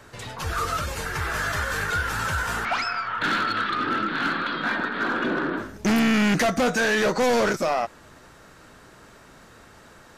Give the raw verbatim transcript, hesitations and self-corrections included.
Mmm, cappate io corsa!